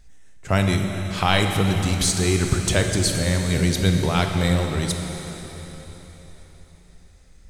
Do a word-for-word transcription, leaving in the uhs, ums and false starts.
trying to hide from the deep state or protect his family, or he's been blackmailed, or he's